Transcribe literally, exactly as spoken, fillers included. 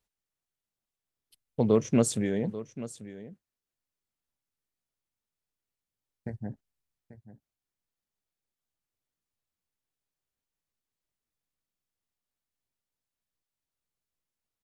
Olur. Nasıl bir oyun? Olur. Nasıl bir oyun? Hı hı, hı hı.